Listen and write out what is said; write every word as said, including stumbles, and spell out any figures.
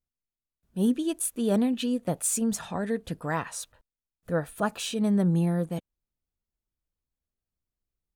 Maybe it's the energy that seems harder to grasp, the reflection in the mirror that